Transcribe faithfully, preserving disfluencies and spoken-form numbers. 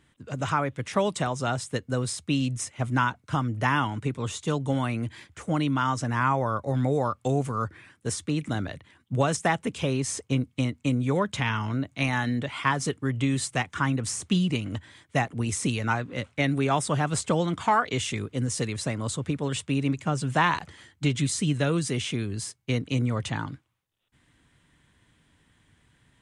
The Highway Patrol tells us that those speeds have not come down. People are still going twenty miles an hour or more over the speed limit. Was that the case in, in, in your town, and has it reduced that kind of speeding that we see? And I and we also have a stolen car issue in the city of Saint Louis, so people are speeding because of that. Did you see those issues in, in your town?